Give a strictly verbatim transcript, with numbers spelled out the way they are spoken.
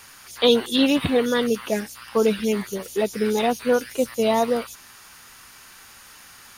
En Iris germanica, por ejemplo, la primera flor que se abre